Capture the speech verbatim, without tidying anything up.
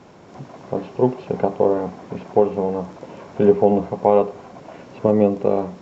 конструкция, которая использована в телефонных аппаратах с момента